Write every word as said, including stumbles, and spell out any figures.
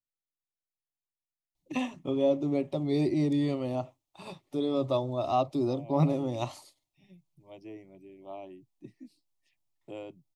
तो यार तू बेटा मेरे एरिया में आ, तुझे बताऊंगा आप तो इधर हाँ कोने में भाई, आ। मजे ही मजे भाई। तो